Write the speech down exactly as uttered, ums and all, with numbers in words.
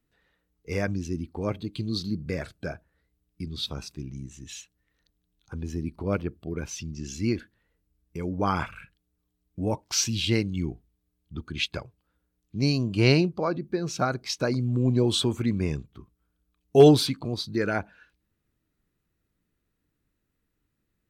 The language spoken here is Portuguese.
É a misericórdia que nos liberta e nos faz felizes. A misericórdia, por assim dizer, é o ar, o oxigênio do cristão. Ninguém pode pensar que está imune ao sofrimento ou se considerar